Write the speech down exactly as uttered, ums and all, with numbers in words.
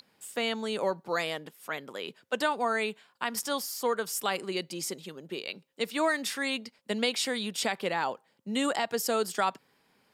family or brand friendly. But don't worry, I'm still sort of slightly a decent human being. If you're intrigued, then make sure you check it out. New episodes drop